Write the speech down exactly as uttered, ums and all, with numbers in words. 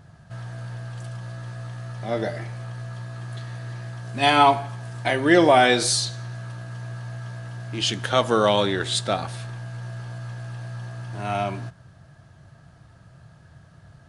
Okay. Now, I realize you should cover all your stuff. Um,